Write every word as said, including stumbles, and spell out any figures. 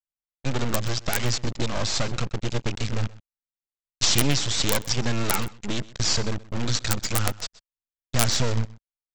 im Laufe des Tages mit ihren Aussagen kompetiert, denke ich mir, ich schäme mich so sehr, dass ich in einem Land lebt, das einen Bundeskanzler hat, der so